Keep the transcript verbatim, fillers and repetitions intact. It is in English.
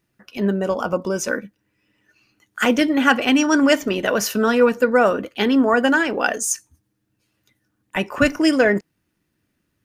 in the middle of a blizzard. I didn't have anyone with me that was familiar with the road any more than I was. I quickly learned